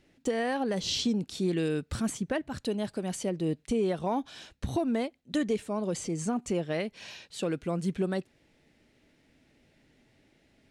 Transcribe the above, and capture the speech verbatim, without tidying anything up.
La Chine, qui est le principal partenaire commercial de Téhéran, promet de défendre ses intérêts sur le plan diplomatique.